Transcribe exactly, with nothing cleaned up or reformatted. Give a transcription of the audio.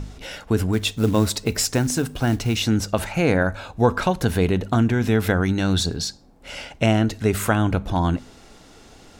with which the most extensive plantations of hair were cultivated under their very noses, and they frowned upon